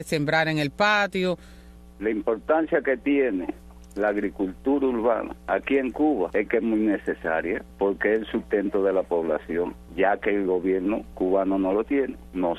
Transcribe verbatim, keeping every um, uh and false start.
sembrar en el patio. La importancia que tiene la agricultura urbana aquí en Cuba es que es muy necesaria porque es el sustento de la población, ya que el gobierno cubano no lo tiene. No